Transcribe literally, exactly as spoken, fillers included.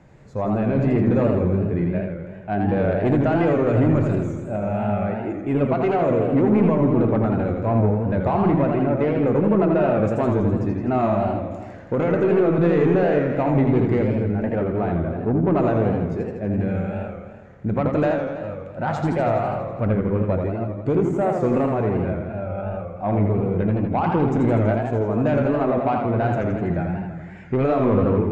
So அந்த energy எப்படி தான் அவருக்கு வருதுன்னு தெரியல. அண்ட் இது தாண்டி அவரோட ஹியூமர் சென்ஸ், இதில் பார்த்தீங்கன்னா ஒரு யோகி பாபு கூட பண்ண அந்த காம்போ, இந்த காமெடி பார்த்தீங்கன்னா தியேட்டரில் ரொம்ப நல்ல ரெஸ்பான்ஸ் இருந்துச்சு. ஏன்னா ஒரு இடத்துலேருந்து வந்துட்டு என்ன காமெடி இருக்குது அப்படின்னு நினைக்கிற அளவுக்குலாம் இல்லை, ரொம்ப நல்லாவே இருந்துச்சு. அண்ட் இந்த படத்தில் ராஷ்மிகா பண்ணுற ரோல் பார்த்தீங்கன்னா பெருசாக சொல்கிற மாதிரி இல்லை, அவங்களுக்கு ஒரு ரெண்டு மூணு பாட்டு வச்சுருக்காங்க. ஸோ அந்த இடத்துல நல்லா பாட்டு டான்ஸ் ஆடிட்டு போயிட்டாங்க. இவ்வளோ தான் அவங்களோட ரோல்.